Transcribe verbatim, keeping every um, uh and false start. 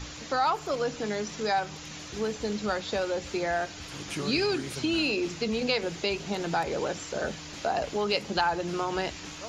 For also listeners who have listened to our show this year, you teased and you gave a big hint about your listserv, but we'll get to that in a moment.